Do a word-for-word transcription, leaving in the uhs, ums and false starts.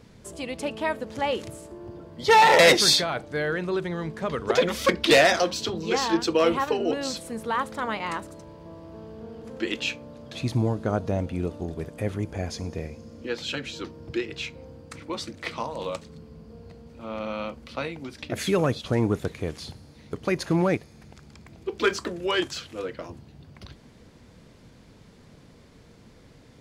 You to take care of the plates. Yes! I forgot. They're in the living room cupboard, right? I didn't forget. I'm still yeah, listening to my own thoughts. They haven't moved since last time I asked. Bitch. She's more goddamn beautiful with every passing day. Yeah, it's a shame she's a bitch. She's worse than Carla. Uh, playing with kids. I feel like playing with the kids. The plates can wait. The plates can wait. No, they can't.